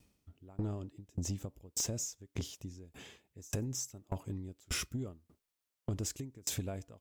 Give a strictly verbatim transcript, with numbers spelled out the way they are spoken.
langer und intensiver Prozess, wirklich diese Essenz dann auch in mir zu spüren. Und das klingt jetzt vielleicht auch